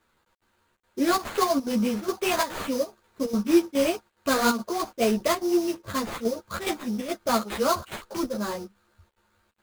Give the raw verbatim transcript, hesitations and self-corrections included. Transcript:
L'ensemble des opérations sont visées par un conseil d'administration présidé par Georges Coudray.